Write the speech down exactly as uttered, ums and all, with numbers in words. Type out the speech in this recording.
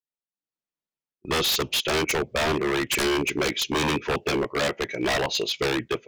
This substantial boundary change makes meaningful demographic analysis very difficult.